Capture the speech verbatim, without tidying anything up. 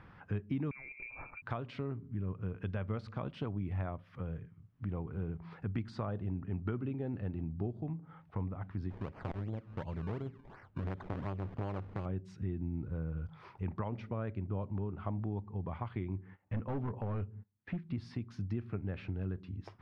Uh, in a culture, you know, a, a diverse culture, we have, uh, you know, a, a big site in, in Böblingen and in Bochum from the acquisition of Carlinglet for automotive. We have some other smaller sites in uh, in Braunschweig, in Dortmund, Hamburg, Oberhaching, and overall fifty-six different nationalities.